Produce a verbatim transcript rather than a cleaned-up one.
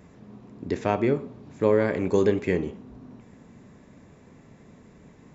De Fabio Flora and Golden Peony